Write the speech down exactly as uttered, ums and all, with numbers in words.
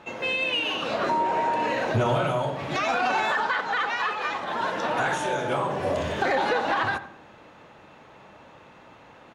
Me! No, I don't. Actually, I don't.